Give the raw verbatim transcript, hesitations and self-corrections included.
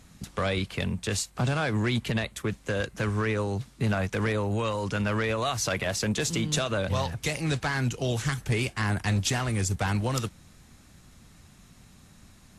break and just, I don't know, reconnect with the the real, you know, the real world and the real us, I guess, and just mm. each other. Well, yeah. getting the band all happy and and gelling as a band, one of the